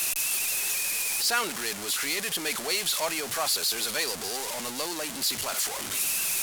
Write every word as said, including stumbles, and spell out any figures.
SoundGrid was created to make Waves audio processors available on a low-latency platform.